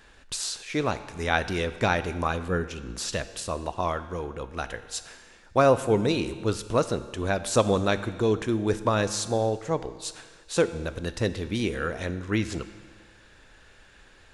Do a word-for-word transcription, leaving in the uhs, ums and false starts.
She liked the idea of guiding my virgin steps on the hard road of letters, while for me it was pleasant to have someone I could go to with my small troubles, certain of an attentive ear and reasonable.